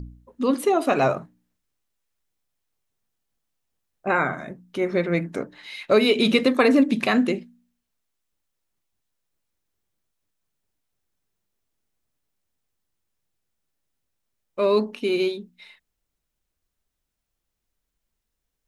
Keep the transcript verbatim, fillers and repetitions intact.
¿Dulce o salado? Ah, qué perfecto. Oye, ¿y qué te parece el picante? Ok.